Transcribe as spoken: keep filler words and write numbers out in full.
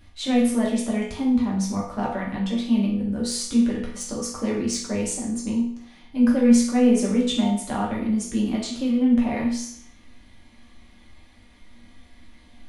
She writes letters that are ten times more clever and entertaining than those stupid epistles Clarice Gray sends me. And Clarice Gray is a rich man's daughter and is being educated in Paris.